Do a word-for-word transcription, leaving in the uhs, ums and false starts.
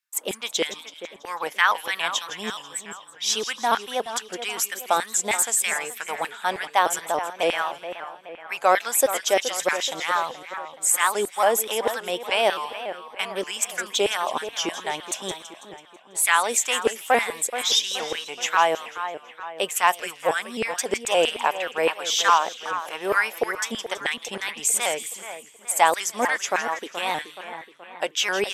indigent or without financial means, she would not be able to produce the funds necessary for the one hundred thousand dollars bail. Regardless of the judge's rationale, Sally was able to make bail and released from jail on June nineteenth. Sally stayed with friends as she awaited trial. Exactly one year to the day after Ray was shot on February fourteenth of nineteen ninety-six, Sally's murder trial began. A jury